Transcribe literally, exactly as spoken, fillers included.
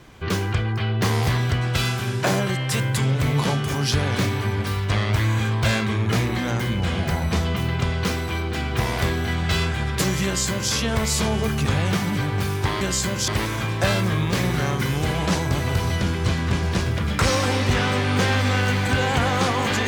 Elle était ton grand projet, aime mon amour. Deviens son chien sans regret, deviens son chien, aime mon amour. Combien même un cloud